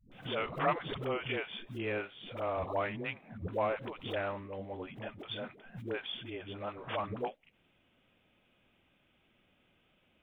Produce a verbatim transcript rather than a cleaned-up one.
So Chromics Convergence is uh, widening. The wire puts down normally ten percent. This is an unrefundable.